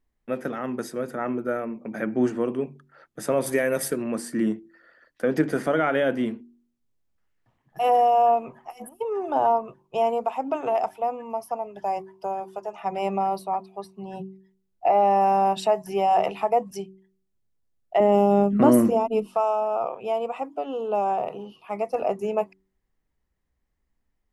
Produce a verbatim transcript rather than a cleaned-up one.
بنات العم، بس بنات العم ده ما بحبوش برضو. بس انا قصدي يعني نفس الممثلين. طب انت بتتفرج عليه قديم؟ آم، قديم. آم، يعني بحب الأفلام مثلا بتاعت فاتن حمامة، سعاد حسني، آه، شادية، الحاجات دي. آه، بس اه. يعني ف يعني بحب ال- الحاجات القديمة.